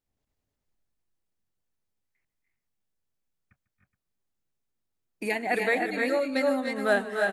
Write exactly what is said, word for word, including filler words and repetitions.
يعني أربعين مليون منهم